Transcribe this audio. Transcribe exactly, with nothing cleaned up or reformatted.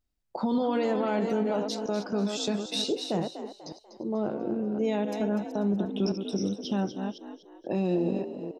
Konu oraya vardığında açıklığa kavuşacak bir şey de ama diğer taraftan bir durup dururken e,